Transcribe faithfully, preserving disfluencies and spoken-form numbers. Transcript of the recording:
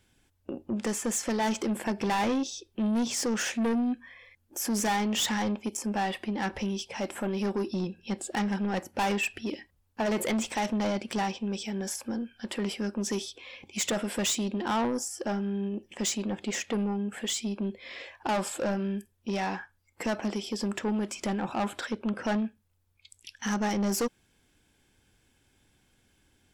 dass es vielleicht im Vergleich nicht so schlimm zu sein scheint, wie zum Beispiel in Abhängigkeit von Heroin. Jetzt einfach nur als Beispiel. Aber letztendlich greifen da ja die gleichen Mechanismen. Natürlich wirken sich die Stoffe verschieden aus, ähm, verschieden auf die Stimmung, verschieden auf ähm, ja körperliche Symptome, die dann auch auftreten können. Aber in der Sucht